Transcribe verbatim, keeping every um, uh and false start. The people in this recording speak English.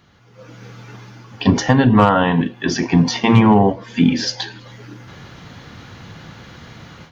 A contented mind is a continual feast.